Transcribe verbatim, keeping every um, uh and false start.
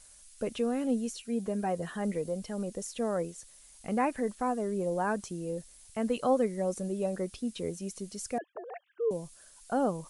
But Joanna used to read them by the hundred and tell me the stories, and I've heard Father read aloud to you, and the older girls and the younger teachers used to discuss at school. Oh,